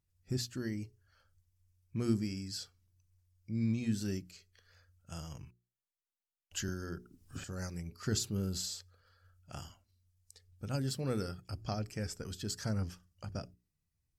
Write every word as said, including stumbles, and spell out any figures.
history, movies, music, um, culture surrounding Christmas. Uh, but I just wanted a, a podcast that was just kind of about